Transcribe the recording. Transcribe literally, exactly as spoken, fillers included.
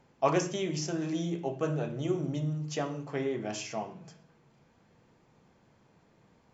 Augusty recently opened a new Min Chiang Kueh restaurant